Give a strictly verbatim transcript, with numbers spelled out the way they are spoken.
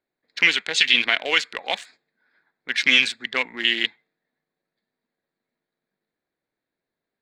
tumor suppressor genes might always be off, which means we don't we